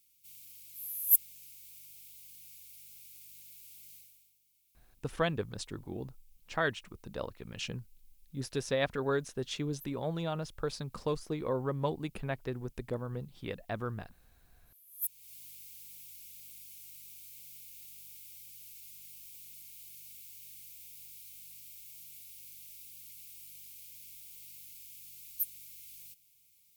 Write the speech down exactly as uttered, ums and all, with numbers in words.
The friend of Mister Gould, charged with the delicate mission, used to say afterwards that she was the only honest person closely or remotely connected with the government he had ever met.